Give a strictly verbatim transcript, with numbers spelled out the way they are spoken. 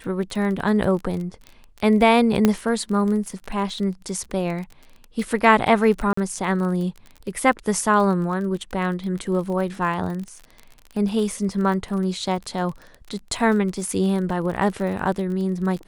were returned unopened, and then, in the first moments of passionate despair, he forgot every promise to Emily, except the solemn one which bound him to avoid violence, and hastened to Montoni's chateau, determined to see him by whatever other means might